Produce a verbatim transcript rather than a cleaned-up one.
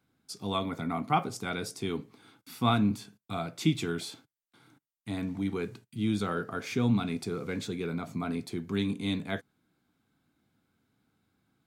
along with our nonprofit status, to fund uh, teachers. And we would use our, our show money to eventually get enough money to bring in extra